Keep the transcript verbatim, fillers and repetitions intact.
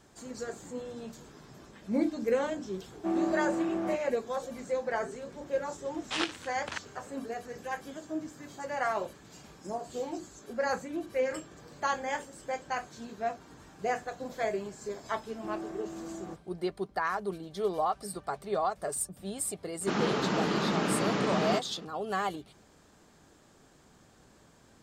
Sido assim, muito grande, e o Brasil inteiro, eu posso dizer o Brasil, porque nós somos vinte e sete Assembleias Legislativas no Distrito Federal. Nós somos, o Brasil inteiro está nessa expectativa desta conferência aqui no Mato Grosso do Sul. O deputado Lídio Lopes do Patriotas, vice-presidente da região Centro-Oeste na Unali,